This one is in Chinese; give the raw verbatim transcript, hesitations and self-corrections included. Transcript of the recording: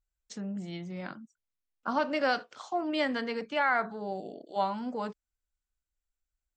升级这样子。然后那个后面的那个第二部《王国》